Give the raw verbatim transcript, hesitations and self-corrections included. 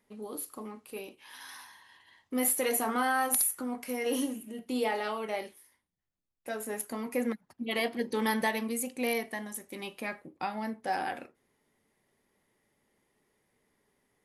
bus, como que me estresa más, como que el, el día laboral. Entonces, como que es más chévere de pronto uno andar en bicicleta, no se tiene que agu- aguantar.